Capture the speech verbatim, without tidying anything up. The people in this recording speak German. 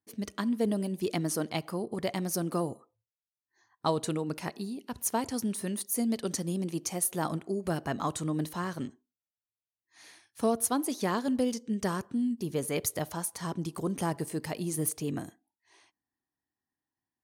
mit Anwendungen wie Amazon Echo oder Amazon Go. Autonome K I ab zweitausendfünfzehn mit Unternehmen wie Tesla und Uber beim autonomen Fahren. Vor zwanzig Jahren bildeten Daten, die wir selbst erfasst haben, die Grundlage für K I-Systeme.